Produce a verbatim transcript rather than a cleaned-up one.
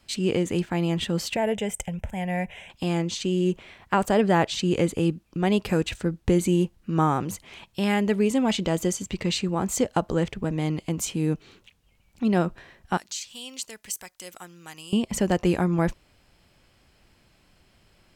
She is a financial strategist and planner, and she, outside of that, she is a money coach for busy moms. And the reason why she does this is because she wants to uplift women and to, you know, uh, change their perspective on money so that they are more